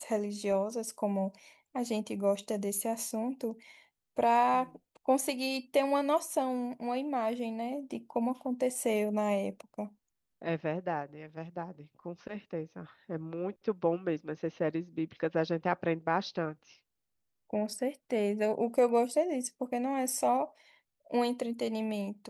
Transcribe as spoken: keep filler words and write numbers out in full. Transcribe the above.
religiosas, como a gente gosta desse assunto, para Hum. conseguir ter uma noção, uma imagem, né, de como aconteceu na época. É verdade, é verdade, com certeza. É muito bom mesmo essas séries bíblicas, a gente aprende bastante. Com certeza. O que eu gosto é disso, porque não é só um entretenimento.